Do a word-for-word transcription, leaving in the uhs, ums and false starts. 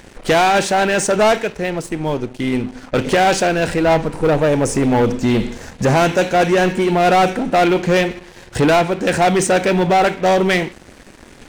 क्या शान सदाकत है मसीह मौद की, और क्या शान खिलाफत खुलाफा मसीह मौद की। जहाँ तक कादियान की इमारत का ताल्लुक है, खिलाफत खामिसा के मुबारक दौर में